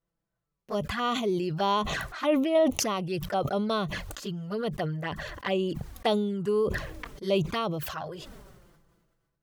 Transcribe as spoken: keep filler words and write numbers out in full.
ꯄꯣꯊꯥꯍꯜꯂꯤꯕ herbal ꯆꯥꯒꯤ ꯀꯞ ꯑꯃ ꯆꯤꯡꯕ ꯃꯇꯝꯗ ꯑꯩ ꯇꯪꯗꯨ ꯂꯩꯇꯥꯕ ꯐꯥꯎꯏ꯫